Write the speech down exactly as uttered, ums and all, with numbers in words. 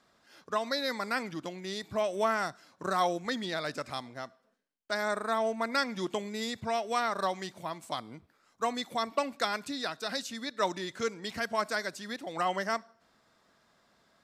เราไม่ได้มานั่งอยู่ตรงนี้เพราะว่าเราไม่มีอะไรจะทำครับแต่เรามานั่งอยู่ตรงนี้เพราะว่าเรามีความฝันเรามีความต้องการที่อยากจะให้ชีวิตเราดีขึ้นมีใครพอใจกับชีวิตของเราไหมครับ